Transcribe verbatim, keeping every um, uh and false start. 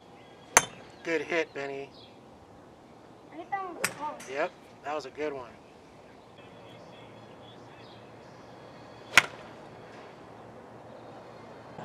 Good hit, Benny. I hit that one with the ball. Yep, that was a good one.